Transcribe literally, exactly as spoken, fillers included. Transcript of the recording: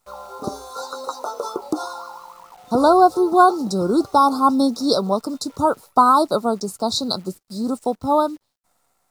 Hello everyone, Dorud Badhamegi, and welcome to part five of our discussion of this beautiful poem,